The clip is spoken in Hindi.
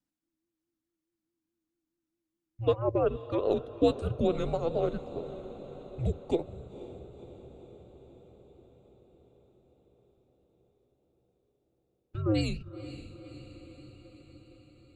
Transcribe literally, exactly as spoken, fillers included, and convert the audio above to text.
महाभारत का ऑथर कौन है महाभारत का बुक का? नहीं